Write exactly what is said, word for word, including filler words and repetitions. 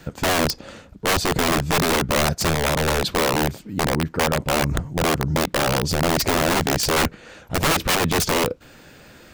films, but also kind of video brats in a lot of ways where we've, you know, we've grown up on whatever meatballs and these kind of movies. So I think it's probably just a